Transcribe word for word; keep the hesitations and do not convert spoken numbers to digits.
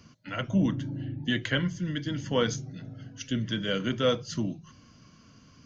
Na gut, wir kämpfen mit den Fäusten, stimmte der Ritter zu.